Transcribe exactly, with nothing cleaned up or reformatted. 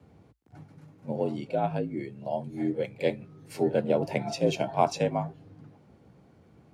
我依家喺元朗裕榮徑，附近有停車場泊車嗎